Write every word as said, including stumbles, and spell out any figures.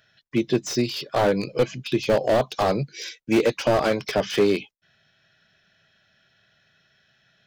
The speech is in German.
bietet sich ein öffentlicher Ort an, wie etwa ein Café.